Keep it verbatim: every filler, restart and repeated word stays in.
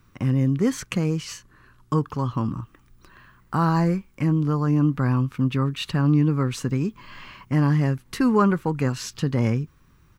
and in this case, Oklahoma. I am Lillian Brown from Georgetown University, and I have two wonderful guests today.